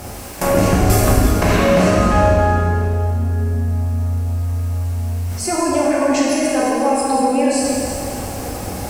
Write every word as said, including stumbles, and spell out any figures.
Сьогодні вельми честь назвав турнір